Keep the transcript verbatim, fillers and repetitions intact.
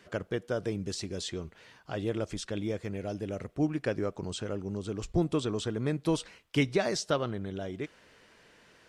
carpeta de investigación. Ayer la Fiscalía General de la República dio a conocer algunos de los puntos, de los elementos que ya estaban en el aire.